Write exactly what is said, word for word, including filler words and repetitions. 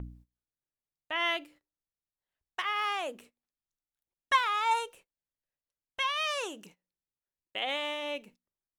Bag! Bag! Bag! Bag! Bag!